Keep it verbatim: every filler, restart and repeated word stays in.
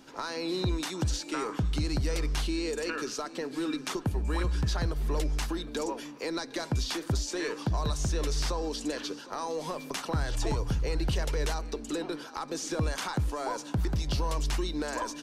I ain't even used the scale. Get a yay to kid, eh? Cause I can't really cook for real. China flow, free dope, and I got the shit for sale. All I sell is soul snatcher. I don't hunt for clientele. Handicap it out the blender. I've been selling hot fries, fifty drums, three nines.